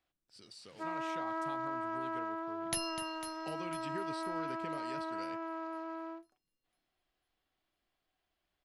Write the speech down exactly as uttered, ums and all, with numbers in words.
So, so it's not a shock. Tom Herman's really good at recruiting. Although, did you hear the story that came out yesterday?